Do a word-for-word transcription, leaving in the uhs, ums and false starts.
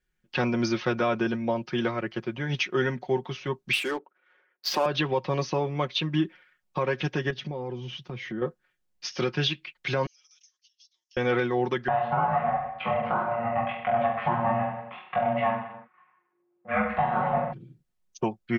kendimizi feda edelim mantığıyla hareket ediyor. Hiç ölüm korkusu yok, bir şey yok. Sadece vatanı savunmak için bir harekete geçme arzusu taşıyor. Stratejik plan generali orada gö- Ben sana dedim. Çok tahmin ederim. Cidden çok tahmin ederim. Cidden hocam. Çok büyük